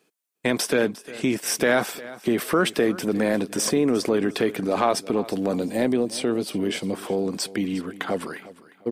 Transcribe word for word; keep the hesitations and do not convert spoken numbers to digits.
Hampstead Heath staff gave first aid to the man at the scene and was later taken to the hospital to London Ambulance Service. We wish him a full and speedy recovery.